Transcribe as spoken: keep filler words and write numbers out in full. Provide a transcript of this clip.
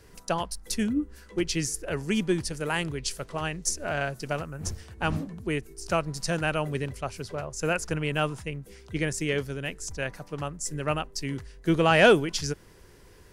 Dart two, which is a reboot of the language for client uh, development, and we're starting to turn that on within Flutter as well. So that's going to be another thing you're going to see over the next uh, couple of months in the run-up to Google I O, which is a